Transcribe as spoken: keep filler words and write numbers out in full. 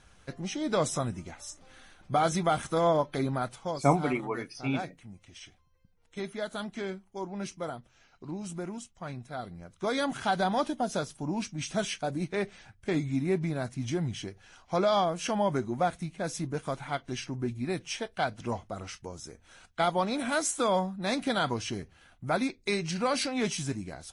میشه یه داستان دیگه است. بعضی وقتا قیمت ها سرک میکشه، کیفیت هم که قربونش برم روز به روز پایین تر میاد. گاهی هم خدمات پس از فروش بیشتر شبیه پیگیری بی نتیجه میشه. حالا شما بگو وقتی کسی بخواد حقش رو بگیره چقدر راه براش بازه؟ قوانین هستا، نه اینکه نباشه، ولی اجراشون یه چیز دیگه است.